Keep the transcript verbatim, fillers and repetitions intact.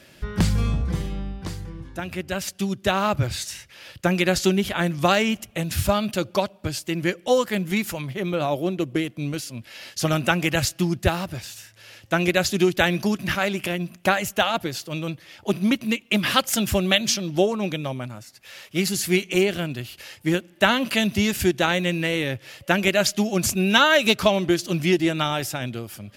Danke, dass du da bist. Danke, dass du nicht ein weit entfernter Gott bist, den wir irgendwie vom Himmel herunterbeten müssen, sondern danke, dass du da bist. Danke, dass du durch deinen guten Heiligen Geist da bist und, und, und mitten im Herzen von Menschen Wohnung genommen hast. Jesus, wir ehren dich. Wir danken dir für deine Nähe. Danke, dass du uns nahe gekommen bist und wir dir nahe sein dürfen.